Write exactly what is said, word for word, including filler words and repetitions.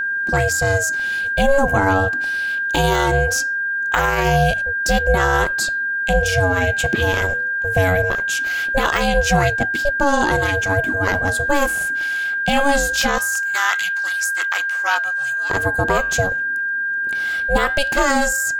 places in the world, and I did not enjoy Japan very much. Now, I enjoyed the people, and I enjoyed who I was with. It was just not a place that I probably will ever go back to. Not because